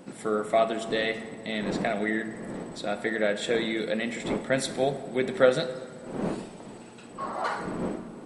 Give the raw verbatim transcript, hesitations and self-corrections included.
for Father's Day, and it's kind of weird, so I figured I'd show you an interesting principle with the present.